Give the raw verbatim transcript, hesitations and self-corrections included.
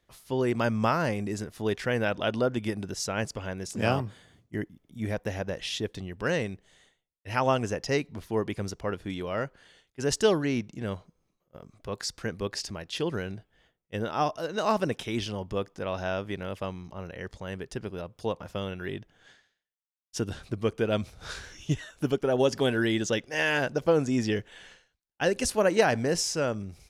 fully, my mind isn't fully trained. I'd, I'd love to get into the science behind this. And yeah. How you're, you have to have that shift in your brain. And how long does that take before it becomes a part of who you are? Because I still read, you know, um, books, print books to my children. And I'll, and I'll have an occasional book that I'll have, you know, if I'm on an airplane, but typically I'll pull up my phone and read. So the, the book that I'm, yeah, the book that I was going to read is like, nah, the phone's easier. I guess what I, yeah, I miss, um,